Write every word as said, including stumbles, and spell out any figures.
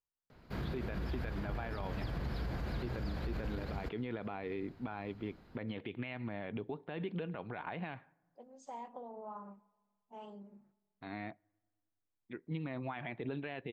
Si tình, si tình là viral nha. Si tình, si tình là bài kiểu như là bài bài Việt bài nhạc Việt Nam mà được quốc tế biết đến rộng rãi ha. Chính xác luôn. Hay. À, nhưng mà ngoài Hoàng Thị Linh ra thì